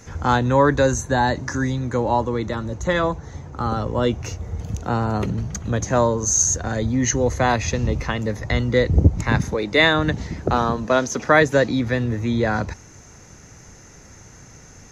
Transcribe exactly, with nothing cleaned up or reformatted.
uh, nor does that green go all the way down the tail. Uh, like um, Mattel's uh, usual fashion, they kind of end it halfway down, um, but I'm surprised that even the uh,